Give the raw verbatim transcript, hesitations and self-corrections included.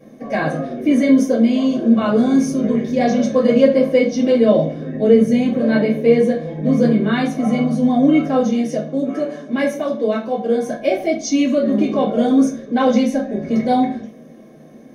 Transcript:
Casa. Fizemos também um balanço do que a gente poderia ter feito de melhor. Por exemplo, na defesa dos animais, fizemos uma única audiência pública, mas faltou a cobrança efetiva do que cobramos na audiência pública. Então,